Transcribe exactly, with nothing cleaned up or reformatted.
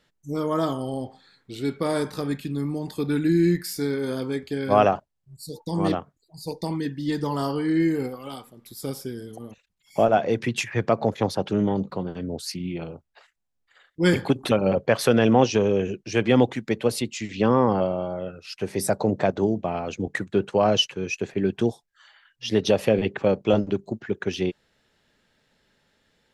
Ouais, voilà, on- je vais pas être avec une montre de luxe, euh, avec euh, Voilà, en sortant mes, voilà. en sortant mes billets dans la rue, euh, voilà, enfin tout ça c'est voilà. Voilà. Et puis, tu fais pas confiance à tout le monde quand même aussi. euh. Ouais, Écoute, euh, personnellement, je, je vais bien m'occuper de toi si tu viens. Euh, je te fais ça comme cadeau. Bah, je m'occupe de toi, je te, je te fais le tour. Je l'ai déjà fait avec euh, plein de couples que j'ai